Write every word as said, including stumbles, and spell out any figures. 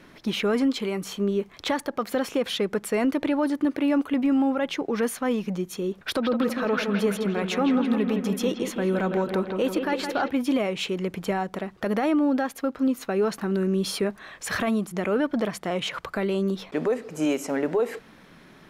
Еще один член семьи. Часто повзрослевшие пациенты приводят на прием к любимому врачу уже своих детей. Чтобы быть хорошим детским врачом, нужно любить детей и свою работу. Эти качества определяющие для педиатра. Тогда ему удастся выполнить свою основную миссию – сохранить здоровье подрастающих поколений. Любовь к детям, любовь